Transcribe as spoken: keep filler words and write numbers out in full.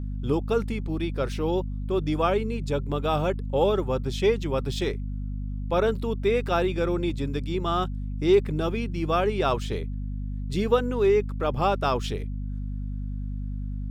લોકલથી પૂરી કરશો તો દિવાળીની ઝગમગાહટ ઓર વધશે જ વધશે, પરંતુ તે કારીગરોની જિંદગીમાં એક નવી દિવાળી આવશે, જીવનનું એક પ્રભાત આવશે.